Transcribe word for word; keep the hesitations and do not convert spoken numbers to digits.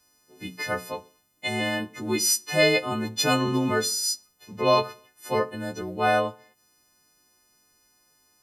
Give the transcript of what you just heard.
Be careful. And we stay on the John Loomer's blog for another while.